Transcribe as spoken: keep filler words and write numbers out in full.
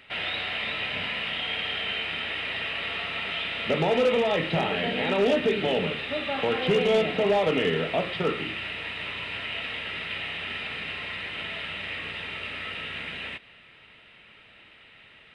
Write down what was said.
The moment of a lifetime, an Olympic moment for Tuba Karademir of Turkey.